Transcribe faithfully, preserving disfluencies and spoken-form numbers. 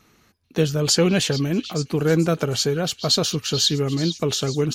Des del seu naixement, el torrent de Tresserres passa successivament pels següents